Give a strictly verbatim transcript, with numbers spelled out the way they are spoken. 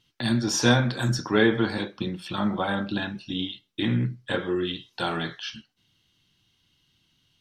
And the sand and the gravel had been flung violently in every direction.